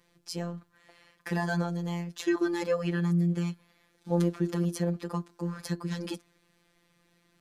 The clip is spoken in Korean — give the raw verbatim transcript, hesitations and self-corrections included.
했지요. 그러던 어느 날 출근하려고 일어났는데 몸이 불덩이처럼 뜨겁고 자꾸 현기